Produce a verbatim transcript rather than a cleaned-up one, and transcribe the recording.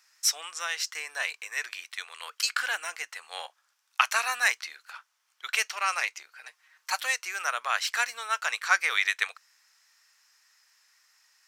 存在していないエネルギーというものをいくら投げても当たらないというか、受け取らないというかね、例えて言うならば光の中に影を入れても